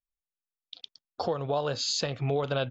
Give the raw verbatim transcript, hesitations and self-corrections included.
Cornwallis sank more than a